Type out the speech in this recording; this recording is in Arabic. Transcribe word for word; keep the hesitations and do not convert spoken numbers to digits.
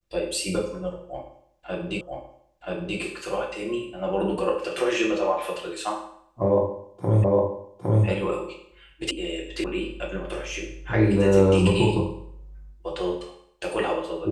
طيب سيبك من الرهون. هديك هديك اقتراح تاني. انا برضو جربت تروح الجيم طبعا الفتره دي، صح؟ اه تمام. تمام. حلو قوي. بتاكل ايه قبل ما تروح الجيم؟ حاجه كده تديك ايه؟ البطاطا. بطاطا. تاكلها بطاطا